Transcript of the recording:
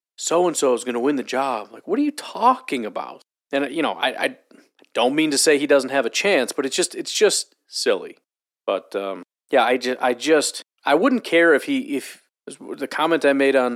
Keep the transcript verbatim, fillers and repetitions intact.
so-and-so is going to win the job. Like, what are you talking about? And, you know, I, I don't mean to say he doesn't have a chance, but it's just it's just silly. But, um, yeah, I just, I just, I wouldn't care if he, if the comment I made on